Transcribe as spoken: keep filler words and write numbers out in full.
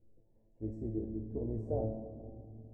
Je vais essayer de, de tourner ça